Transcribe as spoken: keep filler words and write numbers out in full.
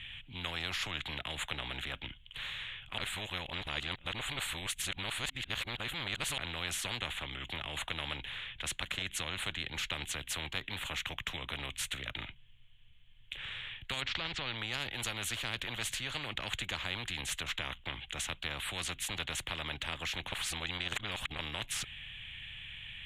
neue Schulden aufgenommen werden. Euphoria Online ein neues Sondervermögen aufgenommen. Das Paket soll für die Instandsetzung der Infrastruktur genutzt werden. Deutschland soll mehr in seine Sicherheit investieren und auch die Geheimdienste stärken. Das hat der Vorsitzende des Parlamentarischen Kopfs